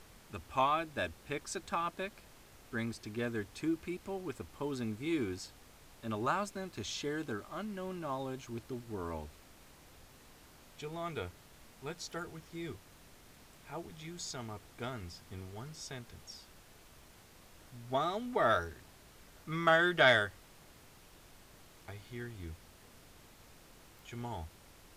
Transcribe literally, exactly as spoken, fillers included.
The pod that picks a topic, brings together two people with opposing views, and allows them to share their unknown knowledge with the world. Jolanda, let's start with you. How would you sum up guns in one sentence? One word. Murder. I hear you. Jamal,